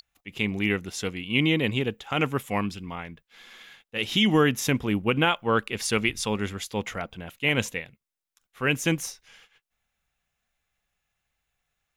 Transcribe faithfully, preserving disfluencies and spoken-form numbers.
became leader of the Soviet Union, and he had a ton of reforms in mind that he worried simply would not work if Soviet soldiers were still trapped in Afghanistan. For instance,